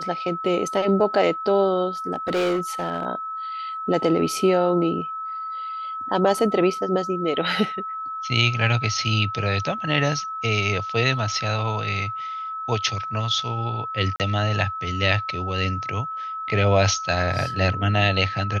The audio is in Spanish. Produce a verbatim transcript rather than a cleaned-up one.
la gente está en boca de todos, la prensa, la televisión y a más entrevistas, más dinero. Sí, claro que sí, pero de todas maneras eh, fue demasiado eh, bochornoso el tema de las peleas que hubo dentro. Creo hasta la Sí. hermana de Alejandra